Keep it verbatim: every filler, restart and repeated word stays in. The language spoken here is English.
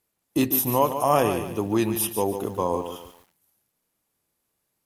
It's not I the wind spoke about.